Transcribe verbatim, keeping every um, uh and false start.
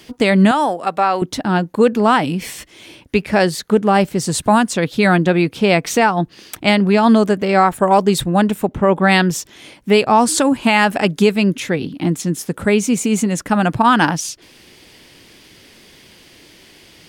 there know about uh, Good Life, because Good Life is a sponsor here on W K X L, and we all know that they offer all these wonderful programs. They also have a giving tree, and since the crazy season is coming upon us,